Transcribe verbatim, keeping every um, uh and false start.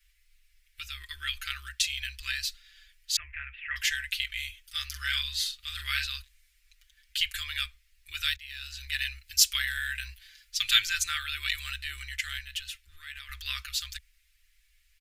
with a, a real kind of routine in place, some kind of structure to keep me on the rails. Otherwise, I'll keep coming up with ideas and get in, inspired, and sometimes that's not really what you want to do when you're trying to just write out a block of something.